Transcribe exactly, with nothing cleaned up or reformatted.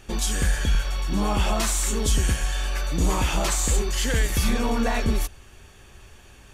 My hustle, my hustle. Okay. If you don't like me,